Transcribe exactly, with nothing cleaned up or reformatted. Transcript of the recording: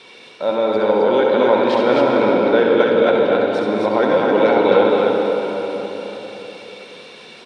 أنا زي ما باقول لك أنا ما عنديش مانع من البداية يقول لك لأ مش هتكسب منّه حاجة والّا هيغيّر